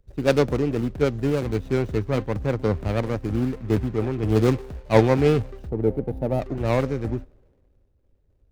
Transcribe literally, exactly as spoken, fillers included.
investigado por un delito de agresión sexual. Por certo, a Garda Civil detivo en Mondoñedo a un home sobre o que pesaba unha orde de búsqueda